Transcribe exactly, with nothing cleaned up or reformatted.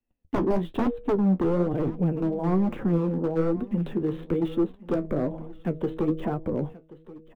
It was just getting daylight when the long train rolled into the spacious depot at the state capitol.